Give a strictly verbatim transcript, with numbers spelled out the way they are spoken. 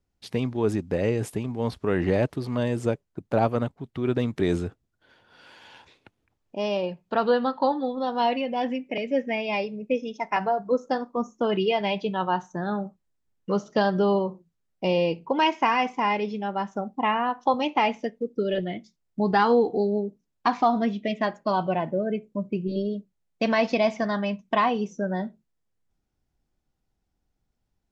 A gente tem boas ideias, tem bons projetos, mas a- trava na cultura da empresa. É, problema comum na maioria das empresas, né? E aí muita gente acaba buscando consultoria, né, de inovação, buscando é, começar essa área de inovação para fomentar essa cultura, né? Mudar o, o- a forma de pensar dos colaboradores, conseguir ter mais direcionamento para isso, né?